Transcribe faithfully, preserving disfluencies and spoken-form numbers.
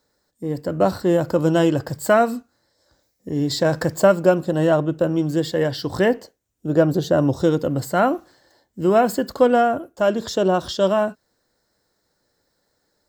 הטבח, הכוונה היא לקצב, שהקצב גם כן היה הרבה פעמים זה שהיה שוחט, וגם זה שהיה מוכר את הבשר, והוא היה עושה את כל התהליך של ההכשרה,